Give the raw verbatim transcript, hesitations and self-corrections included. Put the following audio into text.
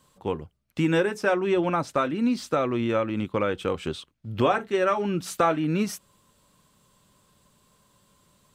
acolo. Tinerețea lui e una stalinistă a lui, a lui Nicolae Ceaușescu. Doar că era un stalinist